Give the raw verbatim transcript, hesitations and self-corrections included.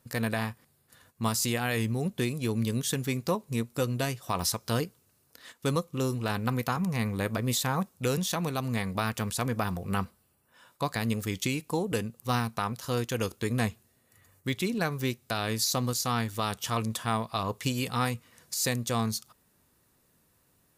Canada mà xê rờ a muốn tuyển dụng những sinh viên tốt nghiệp gần đây hoặc là sắp tới, với mức lương là năm mươi tám nghìn không trăm bảy mươi sáu đến sáu mươi lăm nghìn ba trăm sáu mươi ba một năm. Có cả những vị trí cố định và tạm thời cho đợt tuyển này. Vị trí làm việc tại Summerside và Charlottetown ở pê e i, Saint John's